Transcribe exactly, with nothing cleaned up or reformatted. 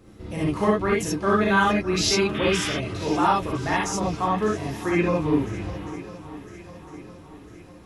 and incorporates an ergonomically shaped waistband to allow for maximum comfort and freedom of movement.